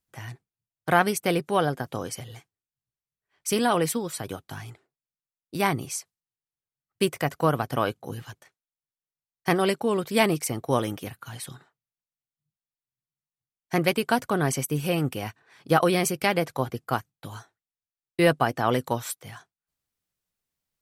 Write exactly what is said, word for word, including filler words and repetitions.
itseään. Ravisteli puolelta toiselle. Sillä oli suussa jotain. Jänis. Pitkät korvat roikkuivat. Hän oli kuullut jäniksen kuolinkirkaisun. Hän veti katkonaisesti henkeä ja ojensi kädet kohti kattoa. Yöpaita oli kostea.